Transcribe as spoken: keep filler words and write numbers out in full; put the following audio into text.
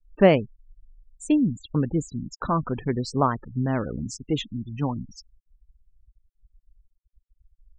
Fay, seeing us from a distance, conquered her dislike of Meryl sufficiently to join us.